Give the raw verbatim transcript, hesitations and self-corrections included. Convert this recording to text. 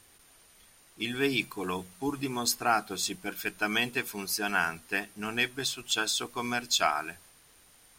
Il veicolo, pur dimostratosi perfettamente funzionante, non ebbe successo commerciale.